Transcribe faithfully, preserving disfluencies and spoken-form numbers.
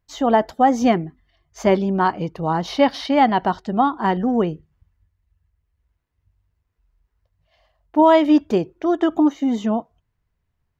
Sur la troisième, Salima et toi cherchez un appartement à louer. Pour éviter toute confusion